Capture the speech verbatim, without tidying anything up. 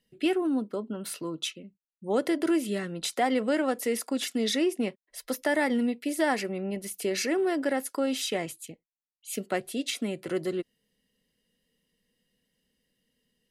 в первом удобном случае. Вот и друзья мечтали вырваться из скучной жизни с пасторальными пейзажами в недостижимое городское счастье. Симпатичные и трудолюбивые.